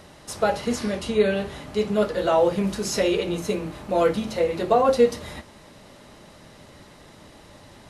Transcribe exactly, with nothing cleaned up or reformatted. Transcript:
But his material did not allow him to say anything more detailed about it.